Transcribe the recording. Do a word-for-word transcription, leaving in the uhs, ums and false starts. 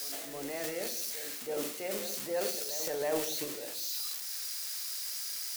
Monedes del temps dels selèucides.